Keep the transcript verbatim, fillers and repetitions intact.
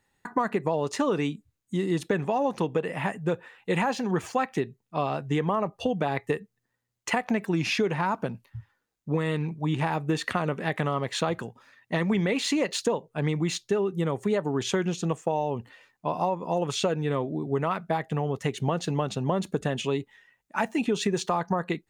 market volatility, it's been volatile, but it, ha- the, it hasn't reflected uh, the amount of pullback that technically should happen when we have this kind of economic cycle. And we may see it still. I mean, we still, you know, if we have a resurgence in the fall, and all, all of a sudden, you know, we're not back to normal, it takes months and months and months potentially, I think you'll see the stock market